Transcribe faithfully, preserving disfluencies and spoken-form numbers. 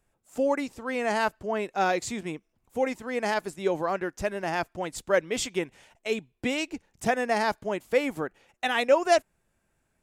forty-three and a half point, uh, excuse me, forty-three and a half is the over-under, ten and a half point spread. Michigan, a big ten and a half point favorite. And I know that